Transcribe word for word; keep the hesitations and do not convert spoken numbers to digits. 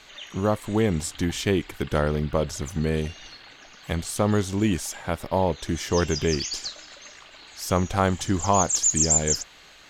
Rough winds do shake the darling buds of May, and summer's lease hath all too short a date. Sometime too hot the eye of